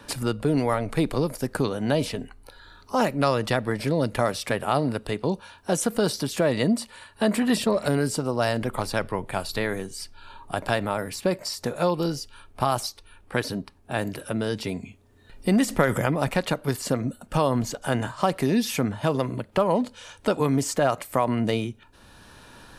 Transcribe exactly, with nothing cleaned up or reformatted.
of the Boon Wurrung people of the Kulin Nation. I acknowledge Aboriginal and Torres Strait Islander people as the first Australians and traditional owners of the land across our broadcast areas. I pay my respects to elders, past, present and emerging. In this program, I catch up with some poems and haikus from Helen Macdonald that were missed out from the